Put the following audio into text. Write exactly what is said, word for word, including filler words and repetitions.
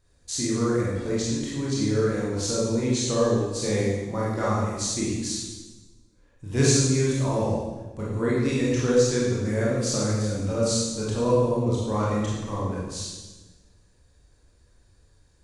Seaver and placed it to his ear and was suddenly startled, saying, "My God, it speaks." This amused all, but greatly interested the man of science, and thus the telephone was brought into prominence.